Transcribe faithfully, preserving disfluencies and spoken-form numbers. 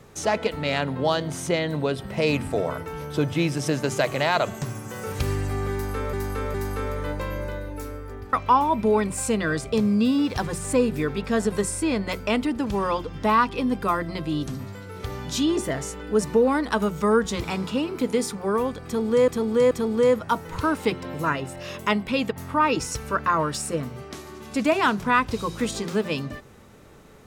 Second man, one sin was paid for. So Jesus is the second Adam. We're all born sinners in need of a Savior because of the sin that entered the world back in the Garden of Eden. Jesus was born of a virgin and came to this world to live, to live, to live a perfect life and pay the price for our sin. Today on Practical Christian Living,